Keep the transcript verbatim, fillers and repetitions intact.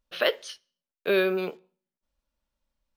En fait, hem